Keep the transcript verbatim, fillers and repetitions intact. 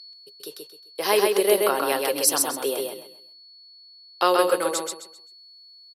ja häivytti renkaan jälkeen saman tien. Aurinko nousi.